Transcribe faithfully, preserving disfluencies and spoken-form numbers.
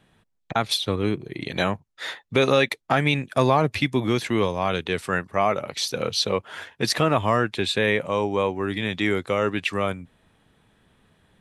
Absolutely, you know. But like, I mean, a lot of people go through a lot of different products though. So it's kind of hard to say, oh, well, we're gonna do a garbage run